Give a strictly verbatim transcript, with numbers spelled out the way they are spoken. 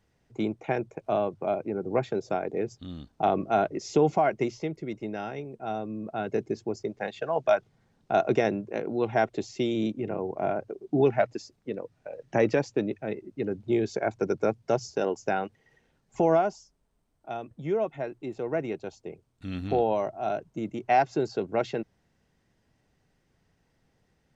the intent of uh, you know the Russian side is. Mm. Um, uh, so far, they seem to be denying um, uh, that this was intentional, but uh, again, uh, we'll have to see. You know, uh, we'll have to you know uh, digest the uh, you know news after the dust settles down. For us, um, Europe has, is already adjusting mm-hmm. for uh, the the absence of Russian